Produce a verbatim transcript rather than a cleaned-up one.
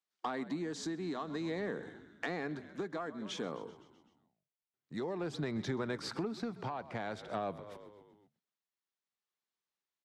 Idea City on the Air, and The Garden Show. You're listening to an exclusive podcast of